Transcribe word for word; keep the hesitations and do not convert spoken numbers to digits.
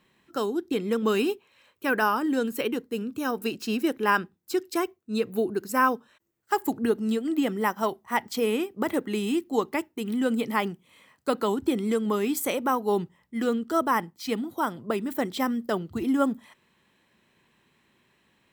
cấu tiền lương mới. Theo đó, lương sẽ được tính theo vị trí việc làm, chức trách, nhiệm vụ được giao, khắc phục được những điểm lạc hậu, hạn chế, bất hợp lý của cách tính lương hiện hành. Cơ cấu tiền lương mới sẽ bao gồm lương cơ bản chiếm khoảng bảy mươi phần trăm tổng quỹ lương,